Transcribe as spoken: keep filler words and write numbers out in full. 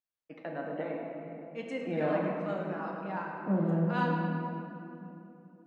Like, another day, It didn't you feel like know? a closeout, yeah. Mhm. Um